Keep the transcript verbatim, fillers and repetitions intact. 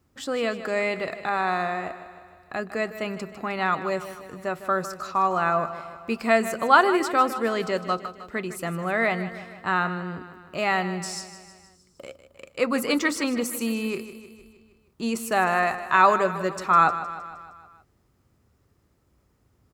Actually, a good uh, a good thing to point out with the first call out, because a lot of these girls really did look pretty similar, and um, and it was interesting to see Issa out of the top